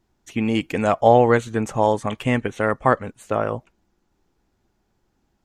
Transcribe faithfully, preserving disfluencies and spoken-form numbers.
is unique in that all residence halls on campus are apartment style.